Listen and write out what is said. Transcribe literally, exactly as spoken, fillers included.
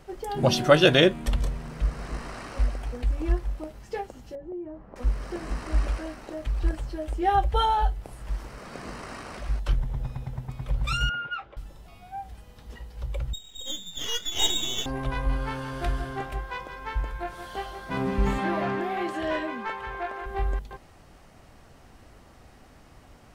What's your pressure, dude?